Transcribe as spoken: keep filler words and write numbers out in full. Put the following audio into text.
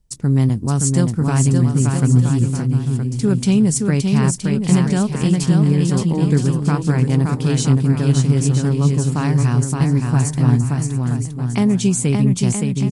per minute while still providing relief from the heat. To obtain a spray cap, an adult eighteen years or older with proper identification can go to his or her local firehouse and request one. Energy saving tip.